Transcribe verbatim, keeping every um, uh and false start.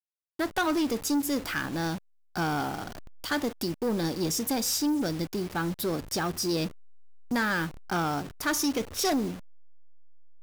那倒立的金字塔呢，呃，它的底部呢也是在心轮的地方做交接。那呃，它是一个正